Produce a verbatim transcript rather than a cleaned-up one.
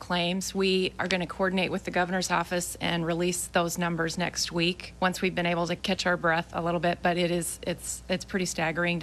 claims. We are going to coordinate with the governor's office and release those numbers next week once we've been able to catch our breath a little bit, but it is it's it's pretty staggering